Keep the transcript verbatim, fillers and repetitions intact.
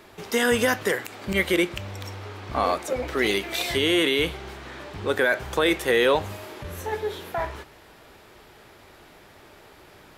What the hell you got there? Come here, kitty. Oh, it's a pretty kitty. Look at that play tail.